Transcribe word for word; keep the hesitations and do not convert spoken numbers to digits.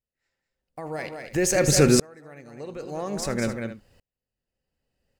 All right, this episode is already running a little bit long, so I'm going to